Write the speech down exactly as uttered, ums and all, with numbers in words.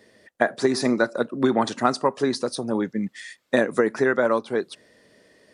uh, policing. That uh, we want a transport police. That's something we've been uh, very clear about all through